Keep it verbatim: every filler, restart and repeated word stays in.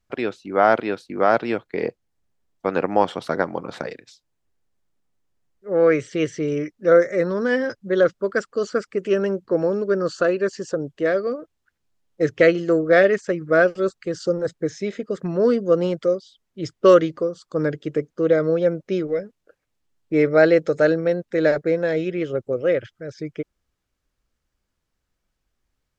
barrios y barrios y barrios que son hermosos acá en Buenos Aires. Uy, sí, sí. Lo- En una de las pocas cosas que tienen en común Buenos Aires y Santiago es que hay lugares, hay barrios que son específicos, muy bonitos, históricos, con arquitectura muy antigua, que vale totalmente la pena ir y recorrer. Así que